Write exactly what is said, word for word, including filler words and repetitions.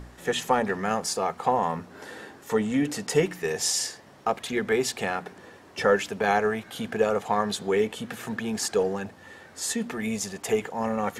fish finder mounts dot com for you to take this up to your base camp, charge the battery, keep it out of harm's way, keep it from being stolen. Super easy to take on and off your